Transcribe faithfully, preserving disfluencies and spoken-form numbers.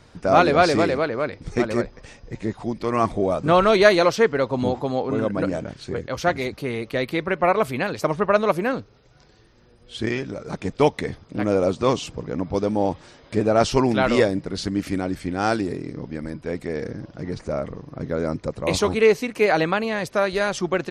Italia, vale, vale, sí. vale, vale, vale, es, vale, que, vale. es que juntos no han jugado. No, no, ya, ya lo sé, pero como... como Juegan no, mañana, sí. O sea, que, que, que hay que preparar la final. ¿Estamos preparando la final? Sí, la, la que toque, la una que... de las dos, porque no podemos... Quedará solo un claro. día entre semifinal y final y, y obviamente hay que, hay que estar, hay que adelantar trabajo. ¿Eso quiere decir que Alemania está ya súper